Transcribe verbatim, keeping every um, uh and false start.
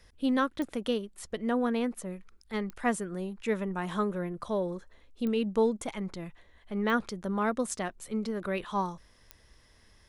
He knocked at the gates, but no one answered, and presently, driven by hunger and cold, he made bold to enter, and mounted the marble steps into the great hall.